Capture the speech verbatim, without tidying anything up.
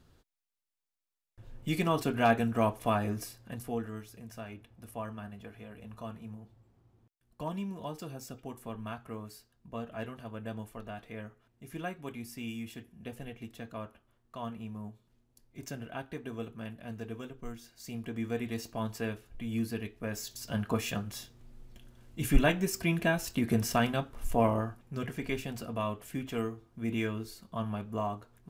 You can also drag and drop files and folders inside the file manager here in Conemu. Conemu also has support for macros, but I don't have a demo for that here. If you like what you see, you should definitely check out Conemu. It's under active development and the developers seem to be very responsive to user requests and questions. If you like this screencast, you can sign up for notifications about future videos on my blog.